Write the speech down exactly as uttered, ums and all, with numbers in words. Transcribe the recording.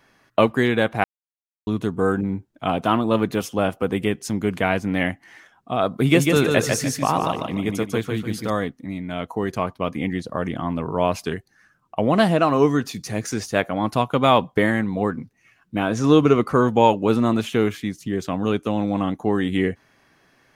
upgraded at pass. Luther Burden, uh, Dominic Levitt just left, but they get some good guys in there. Uh, but he gets, he gets the, the S E C spotlight, spotlight, and he gets a place where he can start. I mean, uh, Corey talked about the injuries already on the roster. I want to head on over to Texas Tech. I want to talk about Behren Morton. Now, this is a little bit of a curveball. Wasn't on the show sheets here, so I'm really throwing one on Corey here.